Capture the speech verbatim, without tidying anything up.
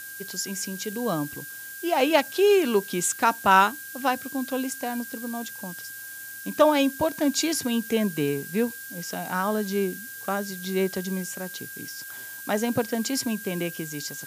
em sentido amplo. E aí, aquilo que escapar vai para o controle externo do Tribunal de Contas. Então, é importantíssimo entender, viu? Essa é a aula de quase direito administrativo, isso. Mas é importantíssimo entender que existe essa